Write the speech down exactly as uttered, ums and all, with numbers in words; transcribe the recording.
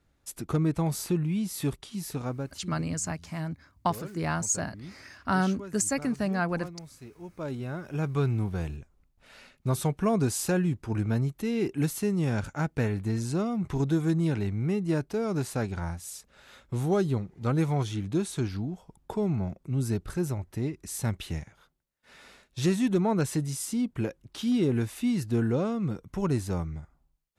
comme étant celui sur qui sera bâti as money as I can off of the asset. Um, the second thing I would have annoncé aux païens la bonne nouvelle. Dans son plan de salut pour l'humanité, le Seigneur appelle des hommes pour devenir les médiateurs de sa grâce. Voyons dans l'évangile de ce jour comment nous est présenté Saint Pierre. Jésus demande à ses disciples qui est le Fils de l'homme pour les hommes.